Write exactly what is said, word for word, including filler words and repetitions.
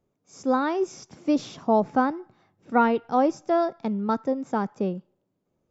Sliced Fish Hor Fun Fried Oyster and Mutton Satay